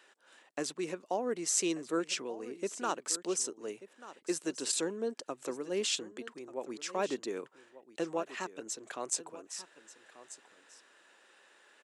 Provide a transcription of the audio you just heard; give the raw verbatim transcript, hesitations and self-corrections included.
as we have already seen virtually, if not explicitly, is the discernment of the relation between what we try to do and what happens in consequence.